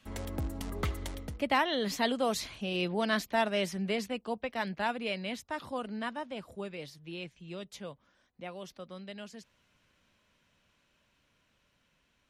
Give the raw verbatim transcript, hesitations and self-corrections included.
¿Qué tal? Saludos y eh, buenas tardes desde COPE Cantabria en esta jornada de jueves dieciocho de agosto, donde nos